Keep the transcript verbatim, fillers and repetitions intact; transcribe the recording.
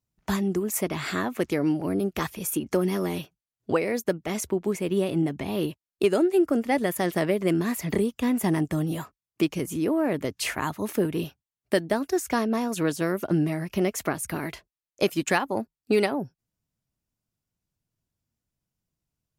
Pan dulce to have with your morning cafecito en L A. Where's the best pupusería in the Bay? ¿Y dónde encontrar la salsa verde más rica en San Antonio? Because you're the travel foodie. The Delta SkyMiles Reserve American Express card. If you travel, you know.